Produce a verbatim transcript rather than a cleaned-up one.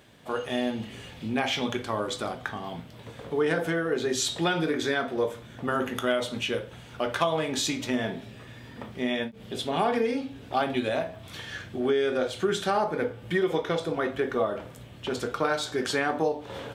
and national guitars dot com. What we have here is a splendid example of American craftsmanship, a Colling C ten. And it's mahogany, I knew that, with a spruce top and a beautiful custom white pickguard. Just a classic example